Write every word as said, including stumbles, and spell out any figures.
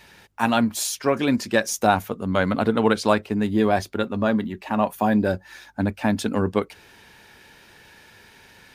And I'm struggling to get staff at the moment. I don't know what it's like in the U S, but at the moment you cannot find a, an accountant or a book.